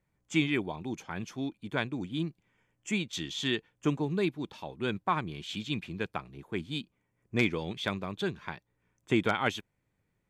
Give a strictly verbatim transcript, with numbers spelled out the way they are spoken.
近日网络传出一段录音，据指是中共内部讨论罢免习近平的党内会议，内容相当震撼。这段二十